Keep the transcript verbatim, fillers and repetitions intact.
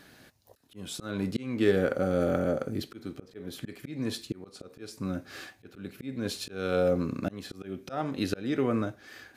Национальные деньги э, испытывают потребность в ликвидности, и вот, соответственно, эту ликвидность э, они создают там, изолированно,